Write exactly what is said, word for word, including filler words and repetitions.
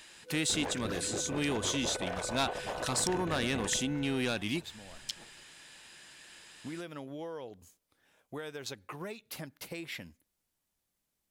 停止位置まで進むよう指示していますが、滑走路内への侵入や離陸。We live in a world where there's a great temptation